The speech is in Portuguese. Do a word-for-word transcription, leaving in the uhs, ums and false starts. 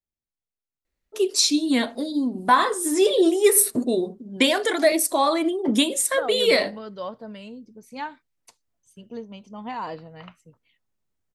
Que tinha um basilisco dentro da escola e ninguém Não, e o sabia. Dumbledore também, tipo assim, ah, simplesmente não reage, né? Assim,